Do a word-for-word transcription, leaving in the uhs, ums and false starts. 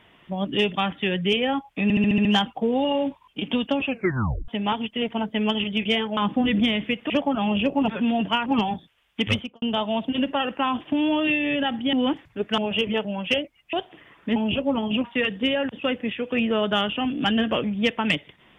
le brasseur d'air, une acco, et tout le temps, je c'est Marc, je téléphone à c'est Marc, je dis, viens, on fond les bienfaits, je relance, je relance, mon bras relance. Et puis, c'est comme d'avance, mais le plafond, la bien, hein, le plan rangé, bien rangé, mais je relance, je fais d'air, le soir, il fait chaud, quand il dort dans la chambre, maintenant, il n'y a pas mettre.